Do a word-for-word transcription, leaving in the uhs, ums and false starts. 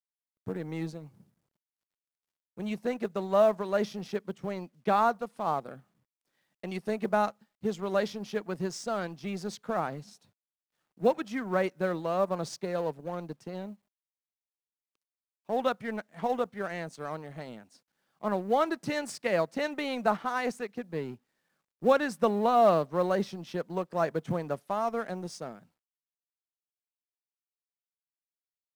Pretty amusing. When you think of the love relationship between God the Father and you think about his relationship with his Son, Jesus Christ, what would you rate their love on a scale of one to ten? Hold up your, hold up your answer on your hands. On a one to ten scale, ten being the highest it could be, what does the love relationship look like between the Father and the Son?